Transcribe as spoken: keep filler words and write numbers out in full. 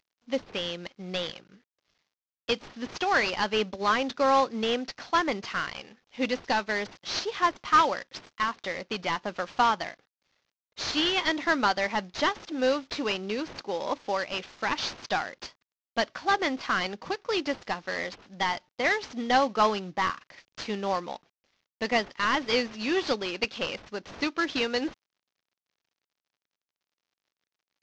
the same name. It's the story of a blind girl named Clementine who discovers she has powers after the death of her father. She and her mother have just moved to a new school for a fresh start, but Clementine quickly discovers that there's no going back to normal, because as is usually the case with superhumans,